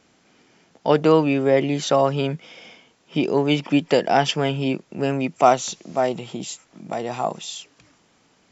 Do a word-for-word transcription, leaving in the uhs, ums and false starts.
although we rarely saw him he always greeted us when he when we passed by the his by the house